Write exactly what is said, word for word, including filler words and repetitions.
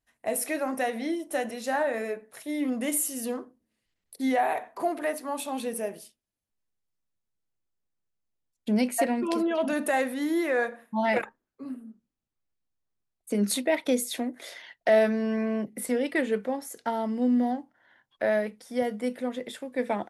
Est-ce que dans ta vie, tu as déjà euh, pris une décision qui a complètement changé ta vie? Une excellente Tournure question. de ta vie, euh, Ouais, voilà. c'est une super question. Euh, c'est vrai que je pense à un moment euh, qui a déclenché. Je trouve que, enfin,